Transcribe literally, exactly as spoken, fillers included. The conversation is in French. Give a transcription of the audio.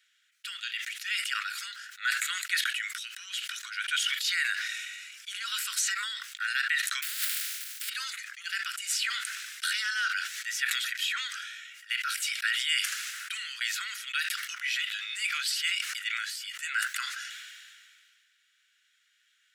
Tant de députés, dire Macron, maintenant qu'est-ce que tu me proposes pour que je te soutienne? Il y aura forcément un label commun. Et donc une répartition préalable des circonscriptions. Les partis alliés, dont Horizon, vont être obligés de négocier et négocier dès maintenant